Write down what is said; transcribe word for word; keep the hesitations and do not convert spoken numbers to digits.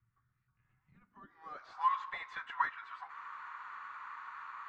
In a parking lot, slow speed situations. There's a